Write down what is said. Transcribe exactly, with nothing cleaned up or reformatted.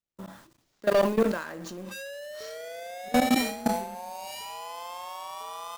pela humildade.